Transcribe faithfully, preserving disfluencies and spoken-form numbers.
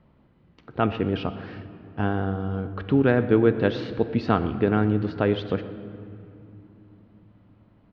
Tam się miesza. Które były też z podpisami. Generalnie dostajesz coś